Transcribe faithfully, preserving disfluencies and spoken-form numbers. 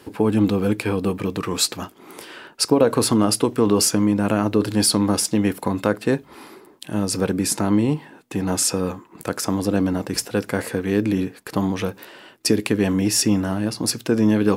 pôjdem do veľkého dobrodružstva. Skôr ako som nastúpil do seminára a dodnes som s nimi v kontakte, s verbistami, tí nás tak samozrejme na tých stredkách viedli k tomu, že cirkev je misijná. Ja som si vtedy nevedel